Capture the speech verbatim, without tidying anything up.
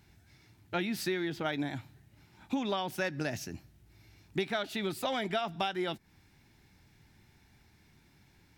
Are you serious right now? Who lost that blessing? Because she was so engulfed by the